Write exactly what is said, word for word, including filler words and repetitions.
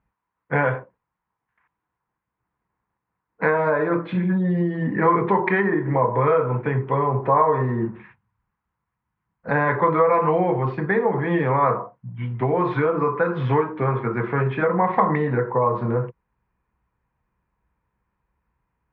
É, é, eu tive, eu, eu toquei numa banda um tempão e tal, e é, quando eu era novo, assim, bem novinho, lá, de doze anos até dezoito anos, quer dizer, foi- a gente era uma família quase, né?